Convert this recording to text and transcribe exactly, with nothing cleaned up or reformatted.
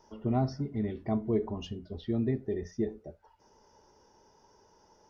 Holocausto nazi en el campo de concentración de Theresienstadt.